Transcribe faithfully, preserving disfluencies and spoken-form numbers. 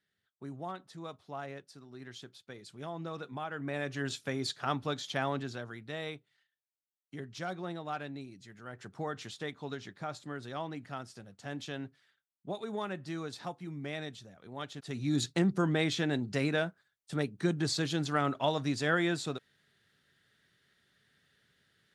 We want to apply it to the leadership space. We all know that modern managers face complex challenges every day. You're juggling a lot of needs. Your direct reports, your stakeholders, your customers, they all need constant attention. What we want to do is help you manage that. We want you to use information and data to make good decisions around all of these areas so that